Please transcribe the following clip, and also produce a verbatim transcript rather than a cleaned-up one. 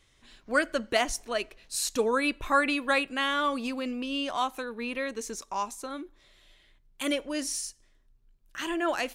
We're at the best, like, story party right now. You and me, author, reader. This is awesome. And it was, I don't know, I